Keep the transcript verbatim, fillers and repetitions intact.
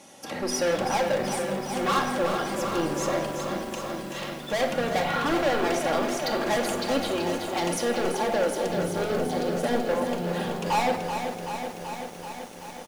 who serve others, not the ones being served. Therefore, by humbling ourselves to Christ's teachings and serving others with His name as an example, all